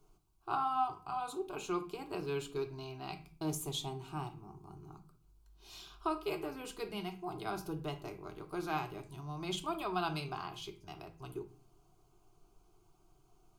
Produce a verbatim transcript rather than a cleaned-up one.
Ha az utasok kérdezősködnének, összesen hárman vannak. Ha kérdezősködnének, mondja azt, hogy beteg vagyok, az ágyat nyomom, és mondjon valami másik nevet, mondjuk